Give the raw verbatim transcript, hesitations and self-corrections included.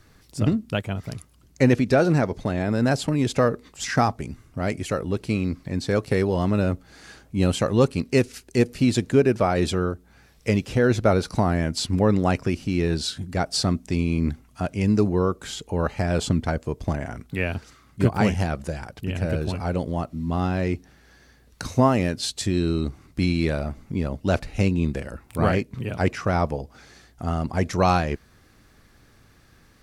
So mm-hmm. that kind of thing. And if he doesn't have a plan, then that's when you start shopping, right? You start looking and say, okay, well, I'm going to, you know, start looking. If if he's a good advisor and he cares about his clients, more than likely he has got something uh, in the works or has some type of plan. Yeah. You know, I have that because yeah, I don't want my clients to be, uh, you know, left hanging there, right? right. Yeah. I travel. Um, I drive.